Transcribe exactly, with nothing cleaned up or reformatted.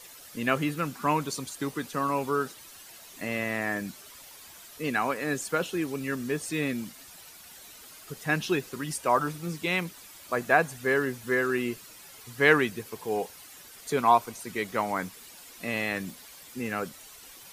You know, he's been prone to some stupid turnovers, and, you know, and especially when you're missing potentially three starters in this game, like, that's very, very, very difficult to an offense to get going. And, you know,